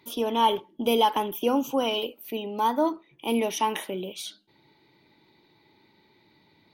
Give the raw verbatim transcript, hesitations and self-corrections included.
El video promocional de la canción fue filmado en Los Ángeles.